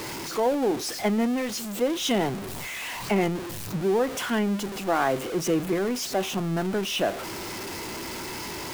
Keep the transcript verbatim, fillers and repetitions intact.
goals, and then there's vision. And Your Time to Thrive is a very special membership